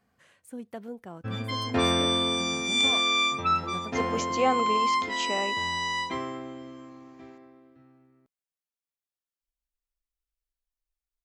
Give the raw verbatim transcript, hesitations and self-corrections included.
そういった文化を大切にして、でも Запусти английский чай.